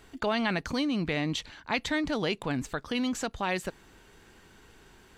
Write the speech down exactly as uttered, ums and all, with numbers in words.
Going on a cleaning binge, I turned to Lakewinds for cleaning supplies that